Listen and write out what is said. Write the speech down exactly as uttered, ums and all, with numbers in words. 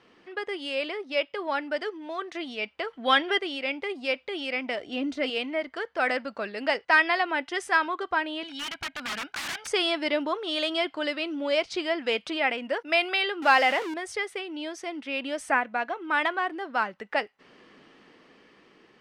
ஒன்பது ஏழு எட்டு ஒன்பது மூன்று எட்டு ஒன்பது இரண்டு எட்டு இரண்டு என்ற எண்ணிற்கு தொடர்பு கொள்ளுங்கள். தன்னலமற்ற சமூக பணியில் ஈடுபட்டு வரும் செய்ய விரும்பும் இளைஞர் குழுவின் முயற்சிகள் வெற்றியடைந்து மென்மேலும் வளர mister say news and radio சார்பாக மனமார்ந்த வாழ்த்துக்கள்.